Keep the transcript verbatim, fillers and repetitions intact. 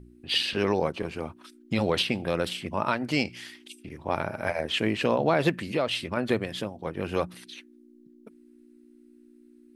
失落，就是说，因为我性格呢喜欢安静，喜欢哎，所以说我还是比较喜欢这边生活，就是说。